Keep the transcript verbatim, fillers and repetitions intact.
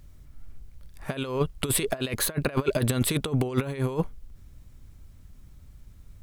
Hello, ਤੁਸੀਂ Alexa travel agency ਤੋਂ ਬੋਲ ਰਹੇ ਹੋ?